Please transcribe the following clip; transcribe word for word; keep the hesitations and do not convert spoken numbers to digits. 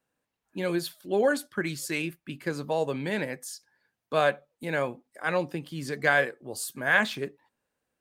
you know, his floor is pretty safe because of all the minutes, but, you know, I don't think he's a guy that will smash it.